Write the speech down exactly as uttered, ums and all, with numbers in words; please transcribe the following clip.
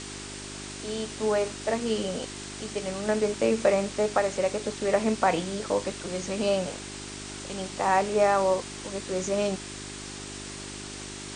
y tú entras y, y tienen un ambiente diferente, pareciera que tú estuvieras en París o que estuvieses en, en Italia o, o que estuvieses en